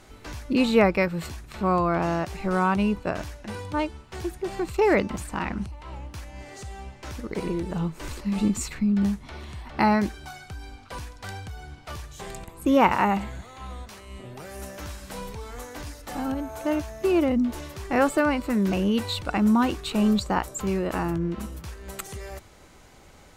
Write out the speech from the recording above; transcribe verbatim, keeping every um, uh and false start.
Usually I go for, for uh, Hirani, but like, let's go for Firen this time. Really long loading screen there. Um, so yeah. Uh, I went for Firen. I also went for Mage, but I might change that to um,